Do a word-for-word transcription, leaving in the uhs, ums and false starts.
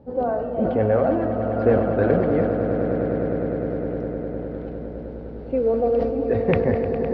¿Y quién le vale? Se va a